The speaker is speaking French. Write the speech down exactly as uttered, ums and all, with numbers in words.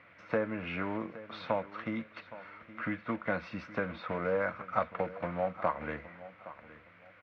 système géocentrique plutôt qu'un système solaire à proprement parler.